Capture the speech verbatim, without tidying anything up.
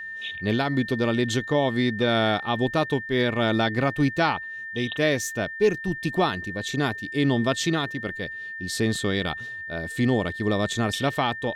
nell'ambito della legge Covid ha votato per la gratuità dei test per tutti quanti, vaccinati e non vaccinati, perché il senso era eh, finora chi voleva vaccinarsi l'ha fatto,